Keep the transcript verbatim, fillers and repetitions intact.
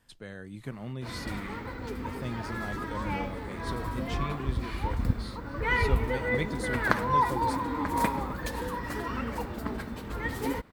Spare, you can only see the things in life that are going okay. So it changes your focus. So make, make it so you can only focus on